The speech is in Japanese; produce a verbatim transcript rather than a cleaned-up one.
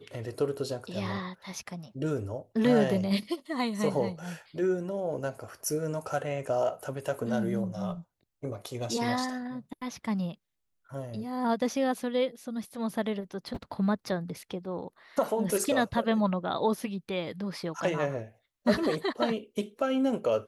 え、レトルトじゃなくいて、あの、やー、確かに。ルーの、ルーはい。でね。はいはいはそう、いはい。ルーのなんか普通のカレーが食べたくうんなるような、うんうん。今気がいしましたね。やー、確かに。はい。いやー、私がそれ、その質問されるとちょっと困っちゃうんですけど、あ、本当です好きなか？食べ物が多すぎてどうしようはいはいかな。はい。あ、でもいっぱいいっぱいなんか